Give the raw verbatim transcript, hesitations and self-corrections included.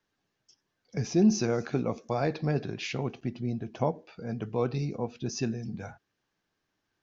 A thin circle of bright metal showed between the top and the body of the cylinder.